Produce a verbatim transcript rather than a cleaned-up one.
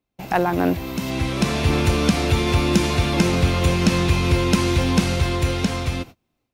erlangen.